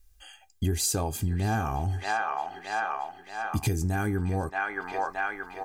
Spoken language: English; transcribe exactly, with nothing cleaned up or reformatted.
yourself now, now, now, now, because now you're more, now you're more, now you're more